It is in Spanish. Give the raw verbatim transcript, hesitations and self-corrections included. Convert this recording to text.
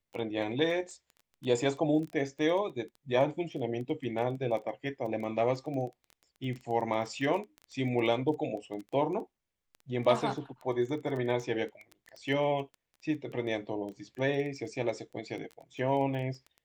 prendían L E Ds y hacías como un testeo de ya el funcionamiento final de la tarjeta. Le mandabas como información simulando como su entorno y en base a Ajá. eso tú podías determinar si había comunicación, si te prendían todos los displays, si hacía la secuencia de funciones,